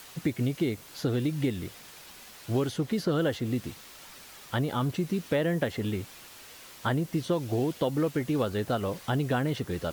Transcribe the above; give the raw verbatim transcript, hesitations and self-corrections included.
पिकनिकेक सहलीक गेल्लीं. वर्सुकी सहल आशिल्ली ती. आनी आमची ती पॅरंट आशिल्ली. आनी तिचो घोव तबलो पेटी वाजयतालो आनी गाणें शिकयतालो.